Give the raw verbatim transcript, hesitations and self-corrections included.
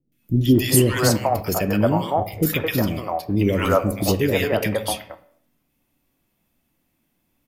L'idée sous-jacente à cet amendement est très pertinente et nous l'avons considérée avec attention.